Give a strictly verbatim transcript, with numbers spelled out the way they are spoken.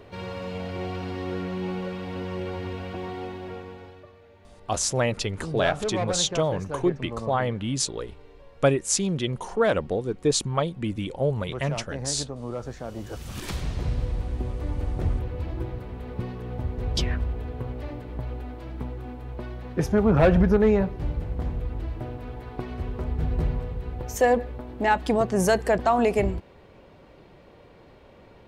A slanting cleft in the stone could be climbed easily, but it seemed incredible that this might be the only entrance. इसमें कोई हर्ज भी तो नहीं है। सर, मैं आपकी बहुत इज्जत करता हूँ, लेकिन